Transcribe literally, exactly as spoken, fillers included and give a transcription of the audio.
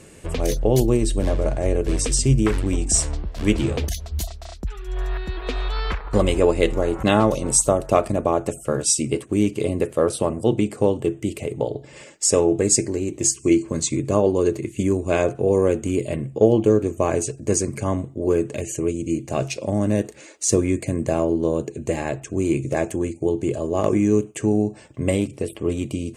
notified always whenever I release a Cydia Tweaks video. Let me go ahead right now and start talking about the first Cydia tweak, and the first one will be called the pcable. So basically this tweak, once you download it, if you have already an older device, it doesn't come with a three D touch on it, so you can download that tweak. That tweak will be allow you to make the three D